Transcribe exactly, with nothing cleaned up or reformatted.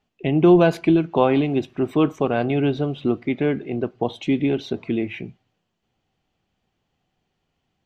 Endovascular coiling is preferred for aneurysms located in the posterior circulation.